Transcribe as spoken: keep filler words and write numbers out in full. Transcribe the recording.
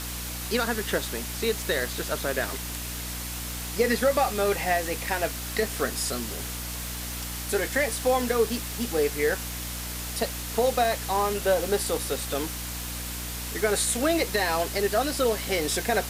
You don't have to trust me. See, it's there. It's just upside down. Yeah, this robot mode has a kind of different symbol. So to transform to heat, heat wave here, t pull back on the, the missile system. You're going to swing it down, and it's on this little hinge, so kind of